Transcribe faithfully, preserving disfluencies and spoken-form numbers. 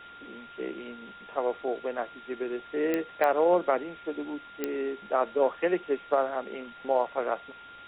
اینکه این توافق به نتیجه برسه قرار بر این شده بود که در داخل کشور هم این موافقت